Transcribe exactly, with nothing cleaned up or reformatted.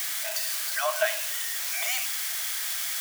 Lo online. Mi